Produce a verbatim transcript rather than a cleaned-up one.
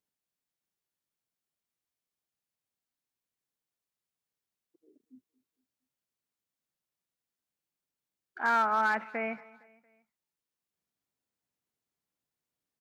آه، آه عارفاه.